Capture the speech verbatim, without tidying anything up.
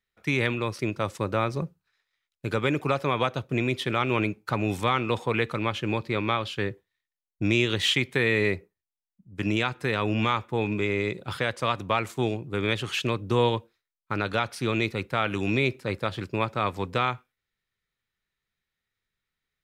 הם לא עושים את ההפרדה הזאת. לגבי נקודת המבט הפנימית שלנו, אני כמובן לא חולק על מה שמוטי אמר, שמראשית בניית האומה פה, אחרי הצהרת בלפור, ובמשך שנות דור, הנהגה הציונית הייתה לאומית, הייתה של תנועת העבודה,